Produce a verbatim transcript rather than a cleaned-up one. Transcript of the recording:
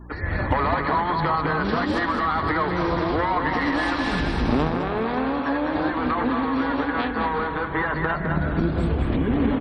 Well, like Coleman's gone to the taxi, we're going to have to go walking again. And there's even no problem there, but there's no Fiesta.